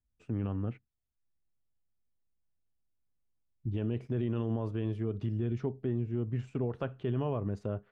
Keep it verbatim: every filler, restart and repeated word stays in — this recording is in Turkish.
Yunanlar. Yemekleri inanılmaz benziyor. Dilleri çok benziyor. Bir sürü ortak kelime var mesela.